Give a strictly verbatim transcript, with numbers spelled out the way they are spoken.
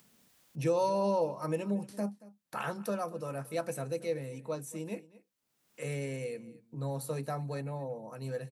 Yo, a mí no me gusta tanto la fotografía, a pesar de que me dedico al cine. Eh, no soy tan bueno a nivel